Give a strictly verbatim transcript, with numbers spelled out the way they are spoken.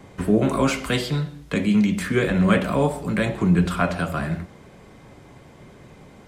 Drohung aussprechen, da ging die Tür erneut auf und ein Kunde trat herein.